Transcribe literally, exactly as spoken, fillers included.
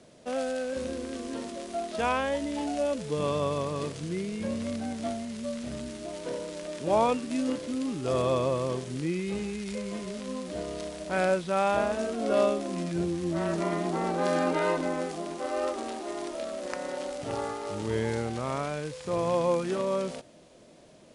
Shining above me, want you to love me as I love you. When I saw your